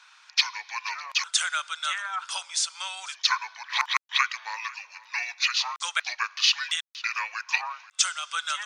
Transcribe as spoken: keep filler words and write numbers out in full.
Turn up another one. Turn up another yeah. one. Pour me some more. Turn up another one. Drinking my liquor with no chaser. Go back, go back to sleep. Then I wake up. Turn up another